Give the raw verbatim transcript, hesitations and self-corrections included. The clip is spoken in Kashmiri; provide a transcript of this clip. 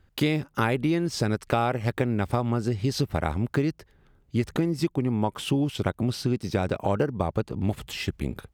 کینٛہہ آی ڈی یَن صنعت کار ہٮ۪کَن نفع منٛز حصہٕ فراہم کٔرِتھ، یِتھ کٔنۍ زِ کُنہِ مخصوٗص رقمہٕ سۭتۍ زِیٛادٕ آرڈر باپتھ مُفت شپنگ۔